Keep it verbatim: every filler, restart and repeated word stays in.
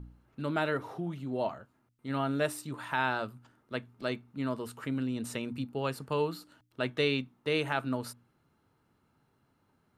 no matter who you are, you know, unless you have like like you know those criminally insane people, I suppose. Like they they have no.